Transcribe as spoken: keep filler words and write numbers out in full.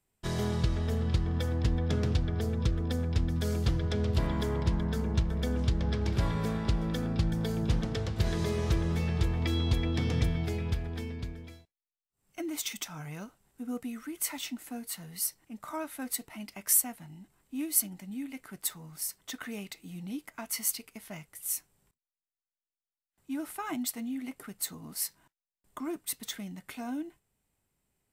In this tutorial, we will be retouching photos in Corel Photo Paint X seven using the new liquid tools to create unique artistic effects. You will find the new liquid tools grouped between the clone